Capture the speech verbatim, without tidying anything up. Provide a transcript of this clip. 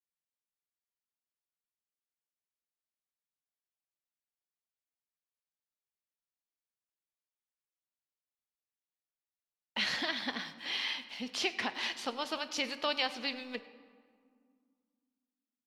っていうか、そもそもチェズ島に遊びに